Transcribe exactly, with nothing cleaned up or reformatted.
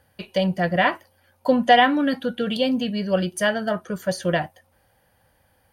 El projecte integrat comptarà amb una tutoria individualitzada del professorat.